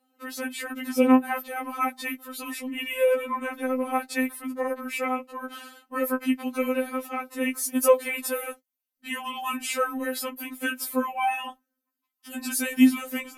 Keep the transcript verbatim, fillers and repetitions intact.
percent sure because I don't have to have a hot take for social media, and I don't have to have a hot take for the barbershop or wherever people go to have hot takes. It's okay to be a little unsure where something fits for a while and to say these are the things